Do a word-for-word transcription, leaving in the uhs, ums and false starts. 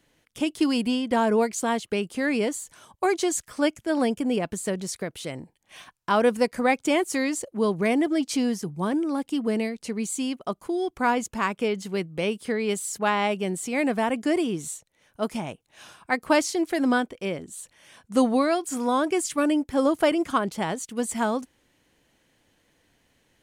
K Q E D dot org slash Bay Curious, or just click the link in the episode description. Out of the correct answers, we'll randomly choose one lucky winner to receive a cool prize package with Bay Curious swag and Sierra Nevada goodies. Okay, our question for the month is, the world's longest running pillow fighting contest was held